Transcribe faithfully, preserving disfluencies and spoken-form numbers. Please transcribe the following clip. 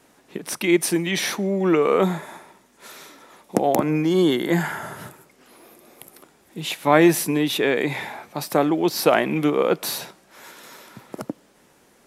Jetzt geht's in die Schule. Oh nee. Ich weiß nicht, ey, was da los sein wird.